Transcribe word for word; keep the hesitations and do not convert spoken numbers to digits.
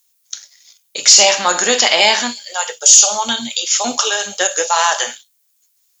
Ik seach mei grutte eagen nei de persoanen yn fonkelende gewaden.